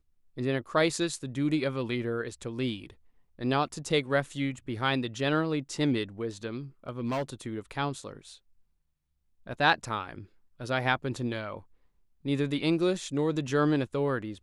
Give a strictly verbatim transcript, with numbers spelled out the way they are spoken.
And in a crisis, the duty of a leader is to lead, and not to take refuge behind the generally timid wisdom of a multitude of counselors. At that time, as I happen to know, neither the English nor the German authorities